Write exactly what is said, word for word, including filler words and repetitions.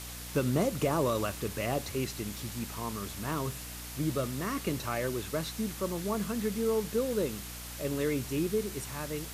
The Met Gala left a bad taste in Keke Palmer's mouth. Reba McEntire was rescued from a one hundred year old building, and Larry David is having